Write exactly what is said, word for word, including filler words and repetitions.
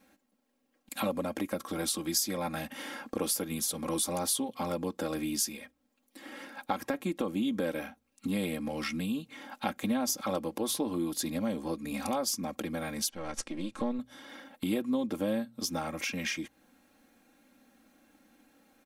alebo napríklad, ktoré sú vysielané prostredníctvom rozhlasu alebo televízie. Ak takýto výber nie je možný a kňaz alebo posluhujúci nemajú vhodný hlas na primeraný spevácky výkon, jednu, dve z náročnejších